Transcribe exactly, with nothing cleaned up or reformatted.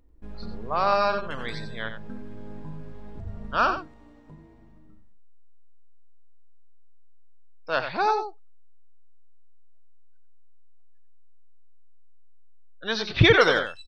There's a lot of memories in here. Huh? The hell? And there's a computer there!